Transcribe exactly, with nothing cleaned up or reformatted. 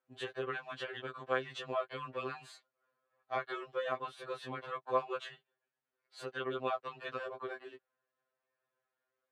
ଯେତେବେଳେ ମୁଁ ଜାଣିବାକୁ ପାଇଲି ଯେ ମୋ ଆକାଉଣ୍ଟ ବାଲାନ୍ସ ଆକାଉଣ୍ଟ ପାଇଁ ଆବଶ୍ୟକ ସୀମା ଠାରୁ କମ୍ ଅଛି, ସେତେବେଳେ ମୁଁ ଆତଙ୍କିତ ହେବାକୁ ଲାଗିଲି।